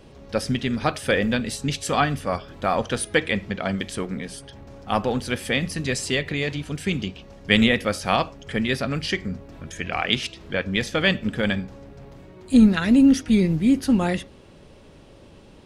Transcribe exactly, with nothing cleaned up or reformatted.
Das mit dem H U D verändern ist nicht so einfach, da auch das Backend mit einbezogen ist. Aber unsere Fans sind ja sehr kreativ und findig. Wenn ihr etwas habt, könnt ihr es an uns schicken und vielleicht werden wir es verwenden können. In einigen Spielen, wie zum Beispiel